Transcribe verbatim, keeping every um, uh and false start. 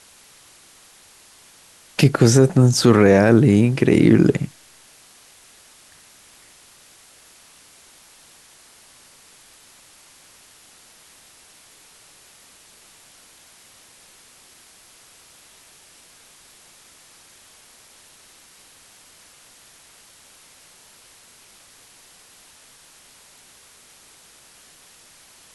Qué cosa tan surreal e increíble.